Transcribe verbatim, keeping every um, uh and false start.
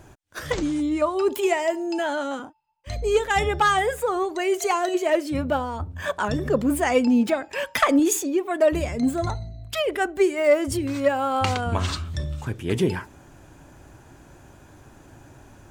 哎呦天哪！你还是把俺送回乡下去吧，俺可不在你这儿看你媳妇的脸子了，这个憋屈呀！妈，快别这样。